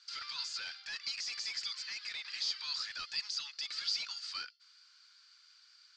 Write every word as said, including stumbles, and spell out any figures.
Verpassen. Der X X X Luzern in Eschenbach hat an diesem Sonntag für Sie offen.